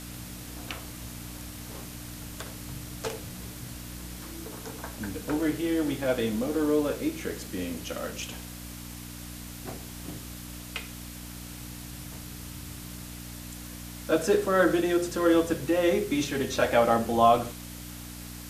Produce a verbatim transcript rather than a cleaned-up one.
And over here we have a Motorola Atrix being charged. That's it for our video tutorial today. Be sure to check out our blog